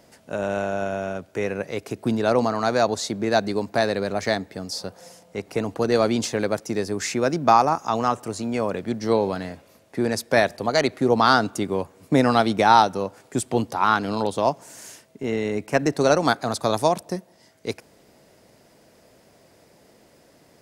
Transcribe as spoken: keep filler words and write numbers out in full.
eh, per, e che quindi la Roma non aveva possibilità di competere per la Champions e che non poteva vincere le partite se usciva Dybala, a un altro signore più giovane, più inesperto, magari più romantico, meno navigato, più spontaneo, non lo so, eh, che ha detto che la Roma è una squadra forte,